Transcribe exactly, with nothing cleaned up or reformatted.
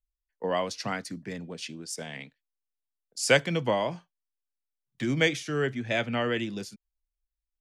or I was trying to bend what she was saying. Second of all, do make sure if you haven't already listened